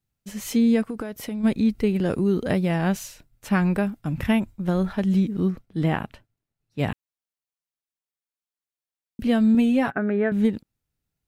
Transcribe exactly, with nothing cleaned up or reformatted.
Så sige, jeg kunne godt tænke mig, I deler ud af jeres tanker omkring, hvad har livet lært jer. Jeg bliver mere og mere vild